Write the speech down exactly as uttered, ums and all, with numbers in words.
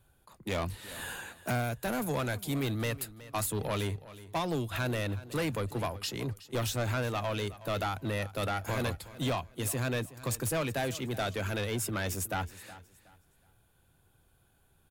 Joo. Tänä vuonna Kimin Met-asu oli paluu hänen Playboy-kuvauksiin, jossa hänellä oli tuota, ne, tuota, hänet, joo, ja se hänen, koska se oli täysi imitaatio hänen ensimmäisestä